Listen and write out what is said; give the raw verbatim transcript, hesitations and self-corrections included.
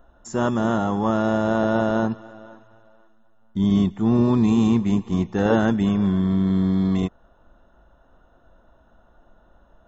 السماوات ائتوني بكتاب من